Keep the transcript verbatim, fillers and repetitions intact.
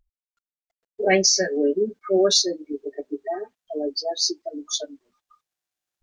L'any següent fou ascendit a capità de l'exèrcit de Luxemburg.